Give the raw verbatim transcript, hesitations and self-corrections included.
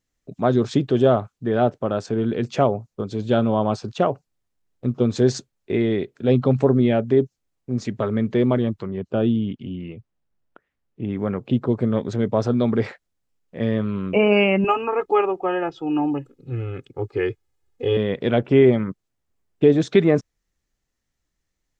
mayorcito ya de edad para hacer el, el Chavo, entonces ya no va más el Chavo. Entonces, eh, la inconformidad de principalmente de María Antonieta y, y, y, bueno, Kiko, que no se me pasa el nombre. em, Eh, no, no recuerdo cuál era su nombre. mm, ok, eh, era que, que ellos querían